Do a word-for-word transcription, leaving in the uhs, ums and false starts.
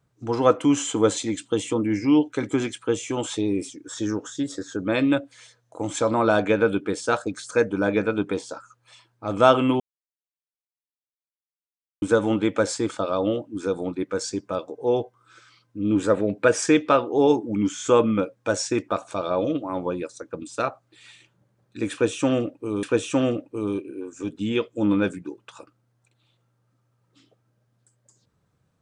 Bonjour à tous, voici l'expression du jour. Quelques expressions ces, ces jours-ci, ces semaines, concernant la Haggadah de Pessah, extraite de la Haggadah de Pessah. Avarnu, nous avons dépassé Pharaon, nous avons dépassé Paro, nous avons passé Paro, ou nous sommes passés par Pharaon, hein, on va dire ça comme ça. L'expression euh, l'expression, euh, veut dire on en a vu d'autres.